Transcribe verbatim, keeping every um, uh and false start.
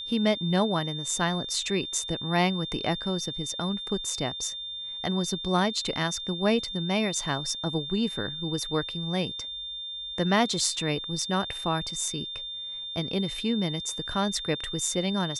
He met no one in the silent streets that rang with the echoes of his own footsteps, and was obliged to ask the way to the mayor's house of a weaver who was working late. The magistrate was not far to seek, and in a few minutes the conscript was sitting on a